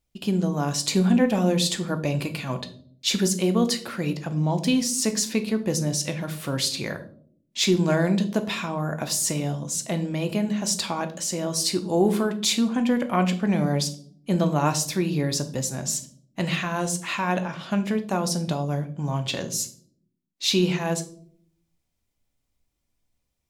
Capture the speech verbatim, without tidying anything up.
Taking the last two hundred dollars to her bank account, she was able to create a multi-six-figure business in her first year. She learned the power of sales, and Megan has taught sales to over two hundred entrepreneurs in the last three years of business and has had one hundred thousand dollars launches. She has